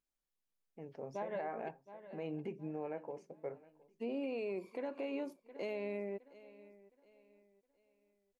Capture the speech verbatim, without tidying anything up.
Entonces, Claro, ah, me indignó la cosa, pero sí, creo que ellos, eh,